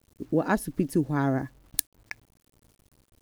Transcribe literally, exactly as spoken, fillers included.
wɔ asopiti hɔ ara.